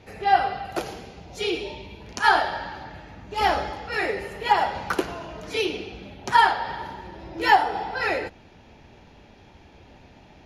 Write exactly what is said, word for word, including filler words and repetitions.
Go. G, up. Go. First. Go. G, up. Go. First.